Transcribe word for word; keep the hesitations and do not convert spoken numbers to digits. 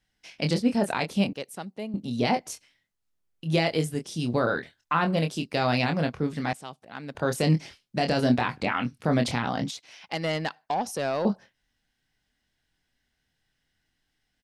And just because I can't get something yet, yet is the key word. I'm going to keep going. I'm going to prove to myself that I'm the person that doesn't back down from a challenge. And then also